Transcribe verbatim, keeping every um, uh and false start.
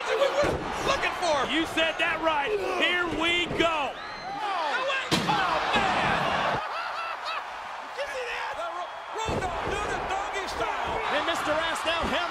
Looking for him. You said that right. Here we go. Oh, oh man. You see that? The Road Dogg doing it doggy style. And Mister Ass now held